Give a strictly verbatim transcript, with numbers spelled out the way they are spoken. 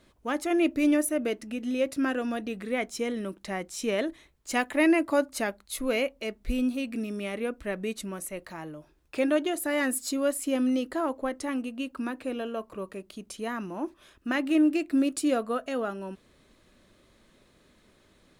wacho ni piny osebet gi liet maromo digri achiel nukta achiel chakre ne koth chak chwe e piny higni mia ariyo prabich mosekalo. Kendo jo sayans chiwo siem ni ka ok watang' gi gik makelo lokruok e kit yamo, ma gin gik mitiyogo e wang'o